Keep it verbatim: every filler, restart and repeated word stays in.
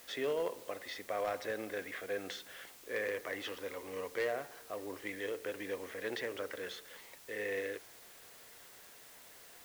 Participava gent de diferents països de la Unió Europea, alguns per videoconferència i uns altres